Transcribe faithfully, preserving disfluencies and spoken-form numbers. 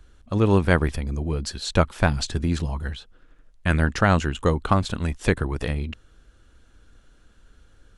A little of everything in the woods is stuck fast to these loggers, and their trousers grow constantly thicker with age.